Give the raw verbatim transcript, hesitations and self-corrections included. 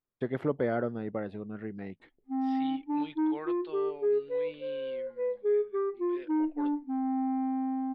Sé que flopearon ahí, parece, con el remake. Sí, muy corto, muy... eh, eh, o- or-